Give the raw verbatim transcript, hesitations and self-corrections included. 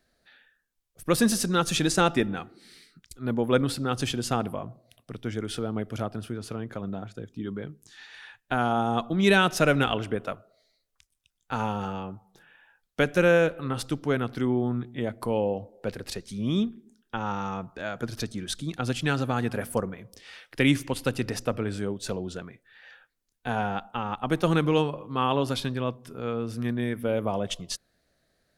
V prosinci sedmnáct set šedesát jedna nebo v lednu sedmnáct set šedesát dva, protože Rusové mají pořád ten svůj zasraný kalendář tady v té době, a umírá carevna Alžběta. A Petr nastupuje na trůn jako Petr třetí. a Petr třetí. ruský a začíná zavádět reformy, které v podstatě destabilizují celou zemi. A aby toho nebylo málo, začne dělat změny ve válečnictví.